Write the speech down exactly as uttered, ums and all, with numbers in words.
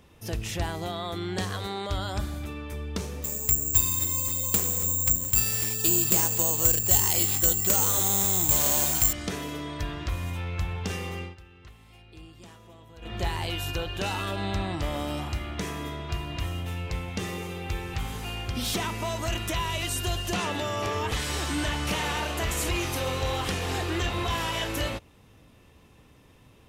Зачало нам, і я повертаюсь додому, і я повертаюсь додому, я повертаюсь додому, на картах світу немає тебе.